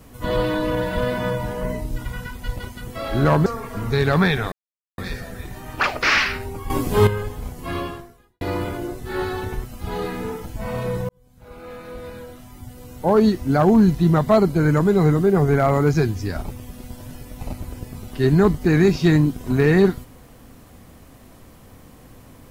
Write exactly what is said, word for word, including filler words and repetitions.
Lo me de lo menos. Hoy la última parte de lo menos de lo menos de la adolescencia. Que no te dejen leer